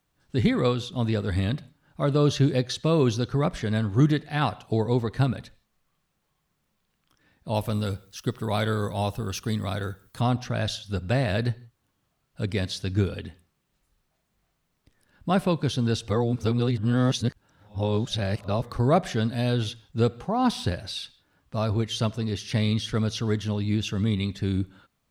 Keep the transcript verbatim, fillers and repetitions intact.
The heroes, on the other hand, are those who expose the corruption and root it out or overcome it. Often the scriptwriter, or author, or screenwriter contrasts the bad against the good. My focus in this parable of corruption as the process by which something is changed from its original use or meaning to